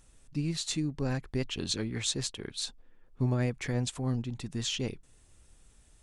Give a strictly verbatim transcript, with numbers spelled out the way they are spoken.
These two black bitches are your sisters, whom I have transformed into this shape.